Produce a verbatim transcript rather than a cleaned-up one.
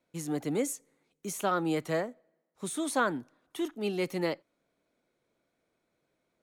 Hizmetimiz, İslamiyet'e, hususan Türk milletine